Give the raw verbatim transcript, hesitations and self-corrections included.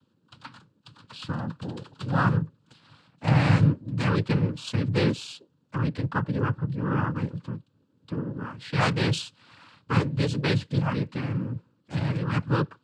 Sample one. And then we can save this, and we can copy the record U R L to, to uh, share this. And this is basically how you can add a webhook